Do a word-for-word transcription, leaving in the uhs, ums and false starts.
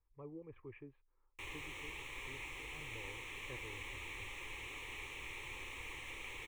My warmest wishes, physical, political and moral, ever.